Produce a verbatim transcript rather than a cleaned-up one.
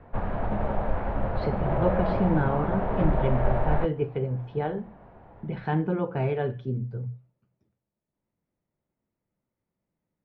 Se tardó casi una hora en reemplazar el diferencial, dejándolo caer al quinto.